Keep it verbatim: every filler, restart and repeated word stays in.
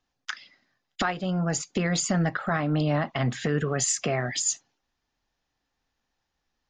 Fighting was fierce in the Crimea and food was scarce.